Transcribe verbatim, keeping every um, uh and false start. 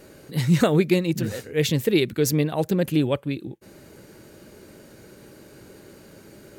you know, we gain iteration three because, I mean, ultimately what we